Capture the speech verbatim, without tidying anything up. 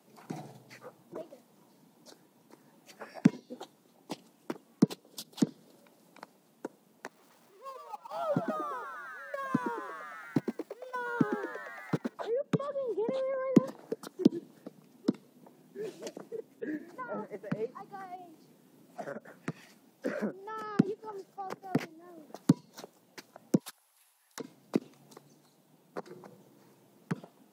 It's an eight? I got eight. Nah, you come fucked up now.